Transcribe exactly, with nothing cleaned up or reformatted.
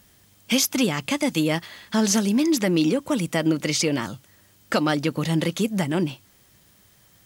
És triar cada dia els aliments de millor qualitat nutricional, com el iogurt enriquit Danone.